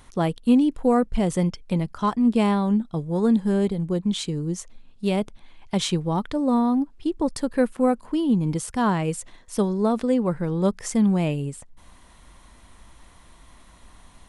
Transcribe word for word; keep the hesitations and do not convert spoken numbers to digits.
like any poor peasant in a cotton gown, a woolen hood, and wooden shoes, yet as she walked along, people took her for a queen in disguise, so lovely were her looks and ways.